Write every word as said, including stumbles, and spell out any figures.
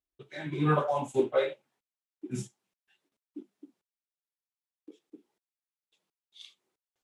So tan b naught upon four pi is